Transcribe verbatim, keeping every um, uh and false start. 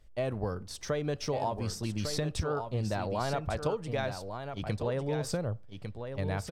Edwards, Trey Mitchell, Edwards, obviously the Trey center Mitchell, obviously in that lineup. I told you guys, he can play a little center. He can play a little center.